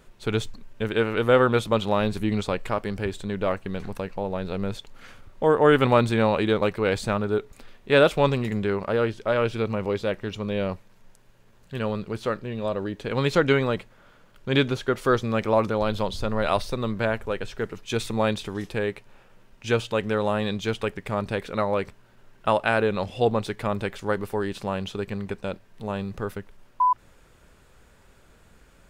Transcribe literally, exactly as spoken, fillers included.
So just, if, if, if I ever missed a bunch of lines, if you can just like copy and paste a new document with like all the lines I missed. Or or even ones, you know, you didn't like the way I sounded it. Yeah, that's one thing you can do. I always I always do that with my voice actors when they, uh, you know, when we start doing a lot of retake. When they start doing like, they did the script first and like a lot of their lines don't sound right, I'll send them back like a script of just some lines to retake, just like their line and just like the context, and I'll like, I'll add in a whole bunch of context right before each line so they can get that line perfect.